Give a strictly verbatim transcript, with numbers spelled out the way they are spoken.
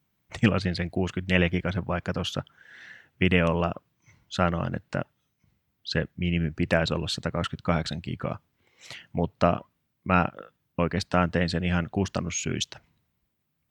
tilasin sen kuusikymmentäneljä gigasen vaikka tuossa videolla sanoin, että se minimi pitäisi olla sata kaksikymmentäkahdeksan gigaa, mutta mä oikeastaan tein sen ihan kustannussyistä.